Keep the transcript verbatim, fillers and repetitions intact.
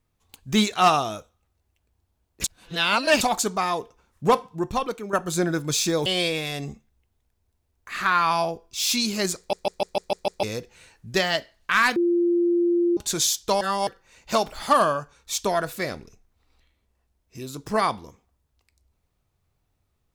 The uh, now let's talks about Re- Republican Representative Michelle and how she has said that I to start helped her start a family. Here's the problem.